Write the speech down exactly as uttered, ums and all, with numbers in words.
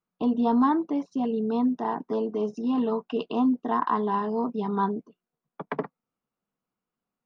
El diamante se alimenta del deshielo que entra al lago Diamante.